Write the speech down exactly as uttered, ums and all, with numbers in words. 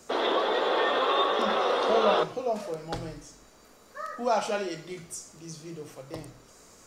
Hold on, hold on for a moment. Who actually edit this video for them?